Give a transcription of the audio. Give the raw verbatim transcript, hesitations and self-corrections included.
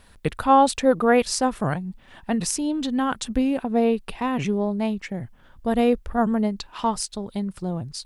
It caused her great suffering, and seemed not to be of a casual nature, but a permanent hostile influence,